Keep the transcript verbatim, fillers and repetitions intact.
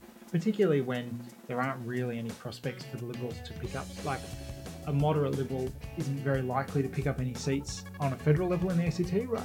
particularly when there aren't really any prospects for the Liberals to pick up. Like, a moderate Liberal isn't very likely to pick up any seats on a federal level in the A C T, right?